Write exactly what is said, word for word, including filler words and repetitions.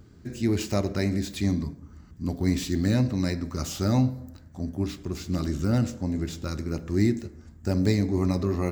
que o Estado está investindo no conhecimento, na educação, com cursos profissionalizantes, com universidade gratuita. Também o governador Jorge